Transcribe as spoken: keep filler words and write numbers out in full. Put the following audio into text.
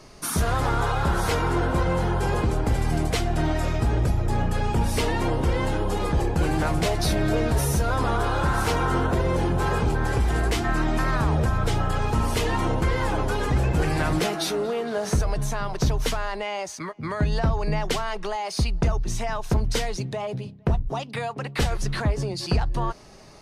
When I met you in the summer. You in the summertime with your fine ass, Mer Merlot in that wine glass. She dope as hell from Jersey, baby. White, white girl, but the curves are crazy, and she up on